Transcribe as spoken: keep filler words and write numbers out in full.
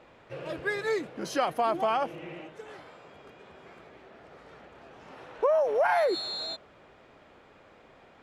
Hey, B D! Good shot, five five. Woo, wait!